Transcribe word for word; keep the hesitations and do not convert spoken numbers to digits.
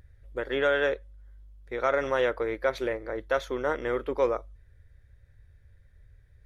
Berriro ere, bigarren mailako ikasleen gaitasuna neurtuko da.